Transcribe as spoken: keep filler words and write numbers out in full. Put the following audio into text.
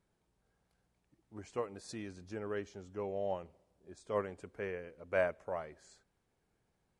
we're starting to see as the generations go on, is starting to pay a, a bad price.